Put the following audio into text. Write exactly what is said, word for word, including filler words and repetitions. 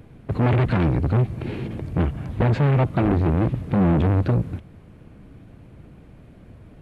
kemerdekaan gitu kan. Nah, yang saya harapkan di sini pengunjung itu